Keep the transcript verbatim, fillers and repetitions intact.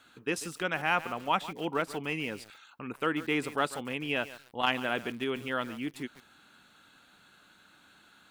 This is going to happen. I'm watching old WrestleManias on the thirty days of WrestleMania line that I've been doing here on the YouTube.